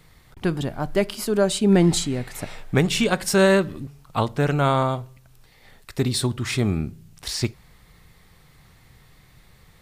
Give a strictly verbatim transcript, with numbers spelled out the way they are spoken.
Dobře, a jaký jsou další menší akce? Menší akce Alterna, který jsou tuším tři